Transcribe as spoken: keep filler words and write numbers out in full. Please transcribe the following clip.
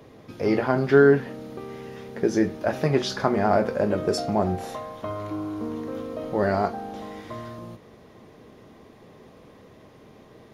eight hundred, because it I think it's just coming out at the end of this month, or not.